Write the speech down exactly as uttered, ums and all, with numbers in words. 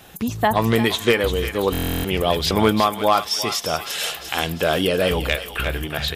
beef after. I'm in this villa with all the me rolls, and I'm with my wife's sister, and uh, yeah, they all get incredibly messy.